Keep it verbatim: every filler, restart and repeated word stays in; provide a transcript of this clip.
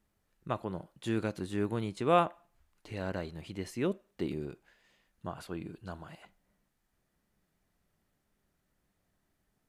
まあ、このじゅうがつじゅうごにちは手洗いの日ですよっていう、まあそういう名前。